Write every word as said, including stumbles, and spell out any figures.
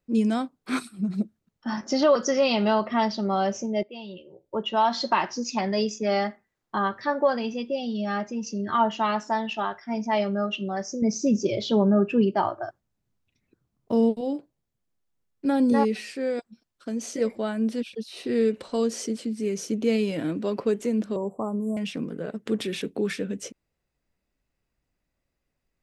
你呢？啊，其实我最近也没有看什么新的电影，我主要是把之前的一些啊看过的一些电影啊进行二刷、三刷，看一下有没有什么新的细节是我没有注意到的。哦，那那你是很喜欢就是去剖析、去解析电影，包括镜头、画面什么的，不只是故事和情。